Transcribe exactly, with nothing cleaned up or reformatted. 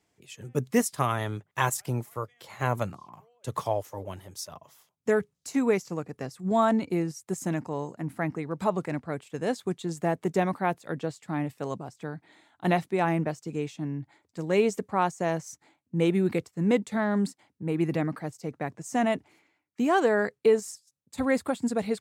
but this time asking for Kavanaugh to call for one himself. There are two ways to look at this. One is the cynical and, frankly, Republican approach to this, which is that the Democrats are just trying to filibuster. An F B I investigation delays the process. Maybe we get to the midterms. Maybe the Democrats take back the Senate. The other is to raise questions about his